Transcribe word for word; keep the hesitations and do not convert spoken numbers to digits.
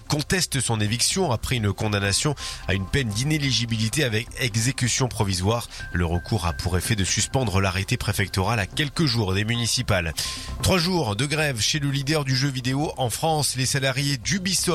conteste son éviction après une condamnation à une peine d'inéligibilité avec exécution provisoire. Le recours a pour effet de suspendre l'arrêté préfectoral à quelques jours des municipales. Trois jours de grève chez le leader du jeu vidéo en France, les salariés d'Ubisoft